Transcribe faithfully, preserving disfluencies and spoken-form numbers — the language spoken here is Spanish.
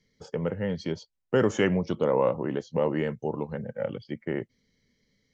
emergencias, pero sí hay mucho trabajo y les va bien por lo general. Así que